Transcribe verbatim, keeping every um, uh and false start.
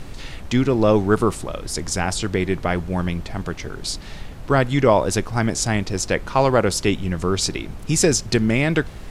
due to low river flows exacerbated by warming temperatures. Brad Udall is a climate scientist at Colorado State University. He says demand